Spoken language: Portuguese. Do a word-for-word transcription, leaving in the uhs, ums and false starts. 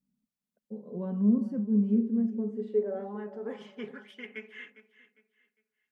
O, o anúncio é bonito, mas quando você chega lá não é tudo aquilo que